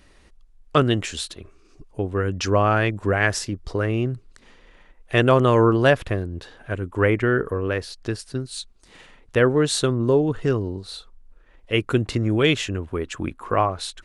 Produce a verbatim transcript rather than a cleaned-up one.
uninteresting, over a dry, grassy plain, and on our left hand, at a greater or less distance, there were some low hills, a continuation of which we crossed,